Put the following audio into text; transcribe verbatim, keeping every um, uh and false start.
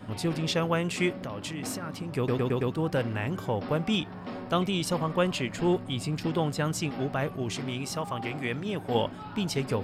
旧金山湾区导致夏天游游游游多的南口关闭。当地消防官指出，已经出动将近五百五十名消防人员灭火，并且有